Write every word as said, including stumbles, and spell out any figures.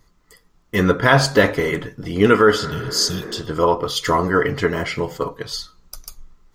In the past decade, the university has sought to develop a stronger international focus.